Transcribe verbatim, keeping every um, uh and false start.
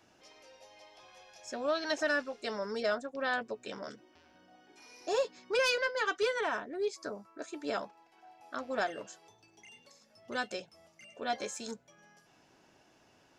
Seguro que tiene zona de Pokémon. Mira, vamos a curar al Pokémon. ¡Eh! ¡Mira, hay una mega piedra! Lo he visto, lo he hipeado. Vamos a curarlos. Cúrate, cúrate, sí.